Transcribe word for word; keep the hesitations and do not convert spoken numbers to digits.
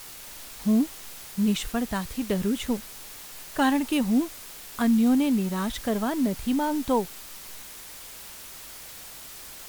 હું નિષ્ફળતાથી ડરું છું કારણ કે હું અન્યોને નિરાશ કરવા નથી માંગતો.